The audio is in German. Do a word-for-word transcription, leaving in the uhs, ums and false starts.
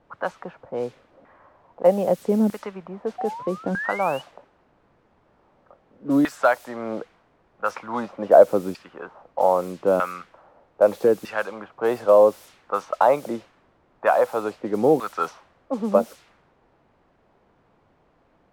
Das Gespräch. Lenny, erzähl mal bitte, wie dieses Gespräch dann verläuft. Luis sagt ihm, dass Luis nicht eifersüchtig ist. Und ähm, dann stellt sich halt im Gespräch raus, dass eigentlich der eifersüchtige Moritz ist. Mhm. Was